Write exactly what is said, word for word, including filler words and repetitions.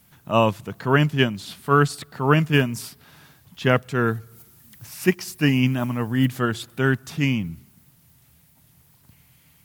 of the Corinthians. First Corinthians chapter sixteen, I'm going to read verse thirteen.